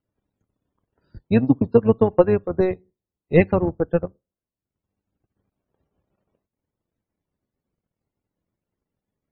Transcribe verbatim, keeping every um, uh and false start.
ఎందుకు ఇతరులతో పదే పదే ఏకరువు పెట్టడం?